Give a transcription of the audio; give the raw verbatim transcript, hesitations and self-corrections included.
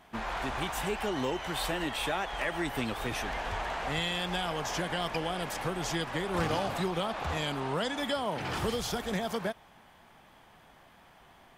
Did he take a low percentage shot? Everything efficient. And now let's check out the lineups courtesy of Gatorade, all fueled up and ready to go for the second half of